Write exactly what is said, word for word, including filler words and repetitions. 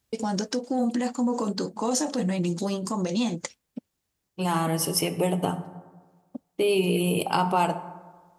Y cuando tú cumplas como con tus cosas, pues no hay ningún inconveniente. Claro, eso sí es verdad. Sí, aparte.